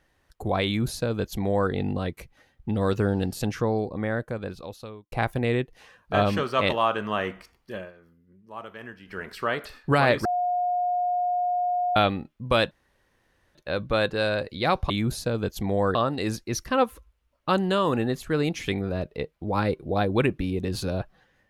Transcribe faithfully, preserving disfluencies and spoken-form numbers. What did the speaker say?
guayusa that's more in like Northern and Central America that is also caffeinated. That um, shows up and, a lot in like uh, a lot of energy drinks, right? Right. Guayusa. Um, but uh, but uh, Yaupayusa that's more fun is is kind of unknown, and it's really interesting that it why why would it be? It is a